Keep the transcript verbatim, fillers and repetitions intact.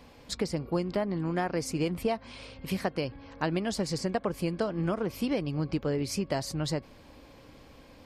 que se encuentran en una residencia y fíjate, al menos el sesenta por ciento no recibe ningún tipo de visitas. No sé